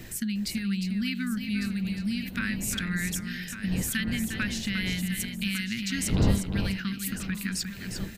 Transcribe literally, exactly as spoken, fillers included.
listening to, when you leave a review, when you leave five stars, when you send in questions, and it just all really helps this podcast.